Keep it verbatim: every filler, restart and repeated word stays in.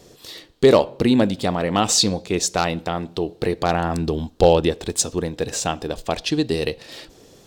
Però prima di chiamare Massimo, che sta intanto preparando un po' di attrezzatura interessante da farci vedere,